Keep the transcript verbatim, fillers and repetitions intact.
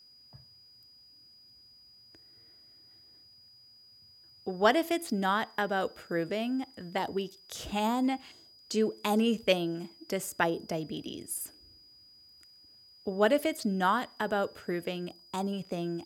What if it's not about proving that we can do anything despite diabetes? What if it's not about proving anything